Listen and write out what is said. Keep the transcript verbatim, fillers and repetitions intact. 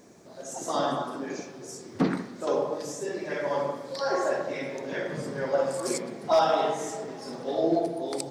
That's the sign of the tradition of history. So he's sitting there going, why is that candle there? Isn't there light free? Uh, it's, it's an old, old